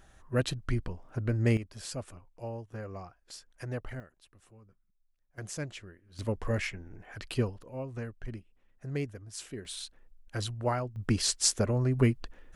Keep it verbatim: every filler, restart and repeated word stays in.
Wretched people had been made to suffer all their lives, and their parents before them, and centuries of oppression had killed all their pity and made them as fierce as wild beasts that only wait